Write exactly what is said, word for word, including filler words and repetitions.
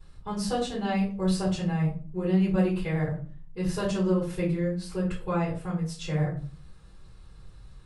On such a night or such a night, would anybody care if such a little figure slipped quiet from its chair?